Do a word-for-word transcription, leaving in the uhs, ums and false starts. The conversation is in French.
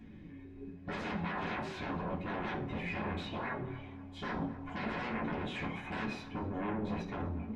observera bien la différenciation qui proviennent de la surface de grands astéroïdes.